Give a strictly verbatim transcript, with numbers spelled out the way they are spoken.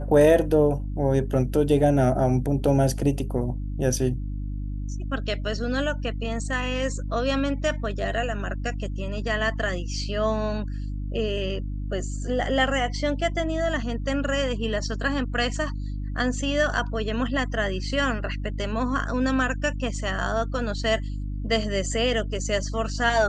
acuerdo o de pronto llegan a, a un punto más crítico y así. Sí, porque pues uno lo que piensa es obviamente apoyar a la marca que tiene ya la tradición, eh, pues la, la reacción que ha tenido la gente en redes y las otras empresas han sido apoyemos la tradición, respetemos a una marca que se ha dado a conocer desde cero, que se ha esforzado.